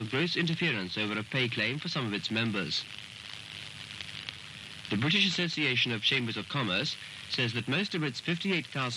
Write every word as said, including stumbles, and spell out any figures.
gross interference over a pay claim for some of its members. The British Association of Chambers of Commerce says that most of its fifty-eight thousand